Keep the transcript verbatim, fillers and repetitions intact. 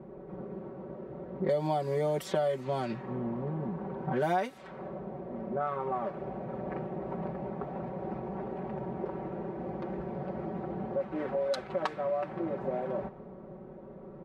Yeah, man, we outside, man. Mm-hmm. Alright? Nah, man. The people are carrying our place, I know.